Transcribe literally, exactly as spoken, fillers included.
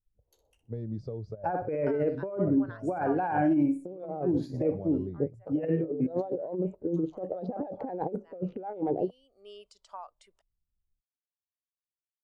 Made me so sad. Àpẹẹrẹ bọ́ọ̀lù wà láàrin Kúsẹ́kù Yellow. We need to talk to